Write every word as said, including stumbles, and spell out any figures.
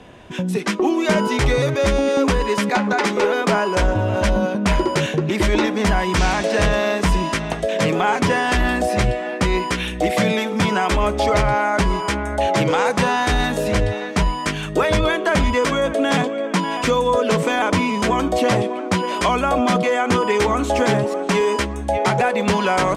Say, who ya tikebe where they scatter the ballad? If you live in an emergency, emergency. Eh. If you live in a mortuary, emergency. When you enter, you dey break neck. Show all of fair, be you one check. All of my gay, I know they want stress. Yeah, I got the moolah.